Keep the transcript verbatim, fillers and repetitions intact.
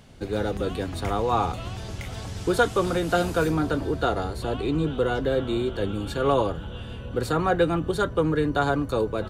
negara bagian Sarawak. Pusat pemerintahan Kalimantan Utara saat ini berada di Tanjung Selor, bersama dengan pusat pemerintahan Kabupaten